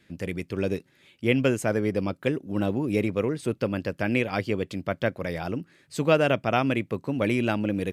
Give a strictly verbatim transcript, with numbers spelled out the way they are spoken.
தெரிவித்துள்ளது. எண்பது சதவீத மக்கள் உணவு, எரிபொருள், சுத்தமற்ற தண்ணீர் ஆகியவற்றின் பற்றாக்குறையாலும் சுகாதார பராமரிப்புக்கும் வழியில்லாமலும்